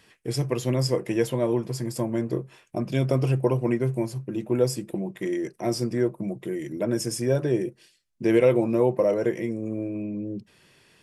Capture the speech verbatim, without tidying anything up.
Esas personas que ya son adultas en este momento han tenido tantos recuerdos bonitos con esas películas y como que han sentido como que la necesidad de, de ver algo nuevo para ver en